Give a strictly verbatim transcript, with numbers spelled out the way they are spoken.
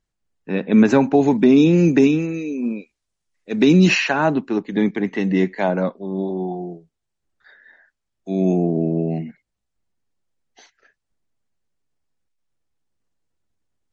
É, mas é um povo bem, bem, é bem nichado pelo que deu para entender, cara. O, o,